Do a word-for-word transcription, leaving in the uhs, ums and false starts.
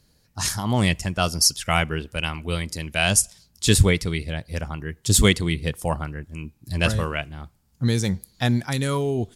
I'm only at ten thousand subscribers, but I'm willing to invest. Just wait till we hit hit one hundred. Just wait till we hit four hundred. And, and that's right. where we're at now. Amazing. And I know